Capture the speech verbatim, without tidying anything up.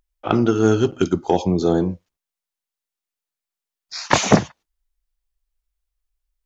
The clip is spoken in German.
Andere Rippe gebrochen sein.